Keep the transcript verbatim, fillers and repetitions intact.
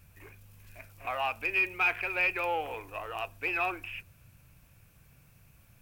Har han been in McElwain Old, or I've been on